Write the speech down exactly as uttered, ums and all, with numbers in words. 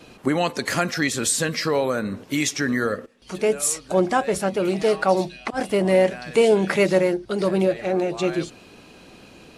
We want the countries of Central and Eastern Europe. Puteți conta pe Statele Unite ca un partener de încredere în domeniul energetic.